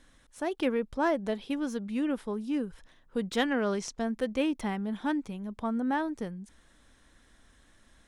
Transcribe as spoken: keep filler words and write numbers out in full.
Psyche replied that he was a beautiful youth who generally spent the daytime in hunting upon the mountains.